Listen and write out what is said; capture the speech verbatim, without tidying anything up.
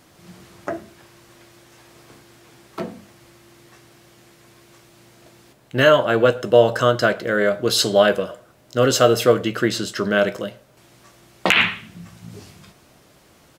Now I wet the ball contact area with saliva. Notice how the throw decreases dramatically.